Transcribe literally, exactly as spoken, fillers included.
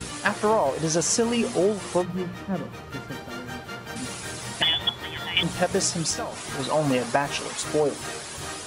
After all, it is a silly old foggy title. And Pepys himself was only a bachelor spoiler.